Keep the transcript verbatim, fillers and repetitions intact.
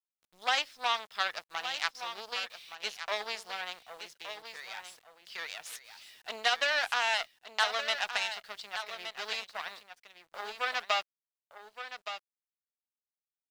lifelong part of money, lifelong absolutely, of money, is absolutely, always learning, always being always curious. Learning, always curious. curious. Another, uh, Another element of financial uh, coaching that's going to be really important, that's going to be really over important, and above, over and above.